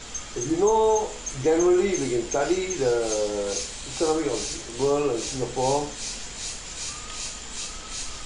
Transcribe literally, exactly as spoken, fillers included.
You know, generally we can study the economy of the world and Singapore